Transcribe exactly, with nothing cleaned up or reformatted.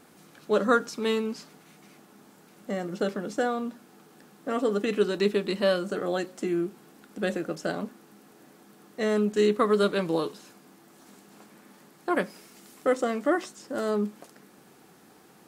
what hertz means, and the reception of sound, and also the features that D fifty has that relate to the basics of sound, and the purpose of envelopes. Okay, first thing first, um,